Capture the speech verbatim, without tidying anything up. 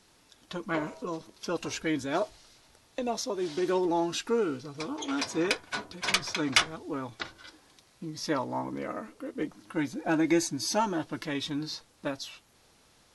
took my little filter screens out, and I saw these big old long screws. I thought, oh, that's it. Take these things out. Well, you can see how long they are. Great big screws. And I guess in some applications, that's